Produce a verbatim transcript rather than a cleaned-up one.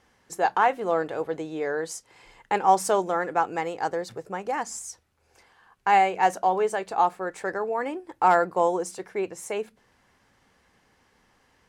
that I've learned over the years, and also learn about many others with my guests. I, as always, like to offer a trigger warning. Our goal is to create a safe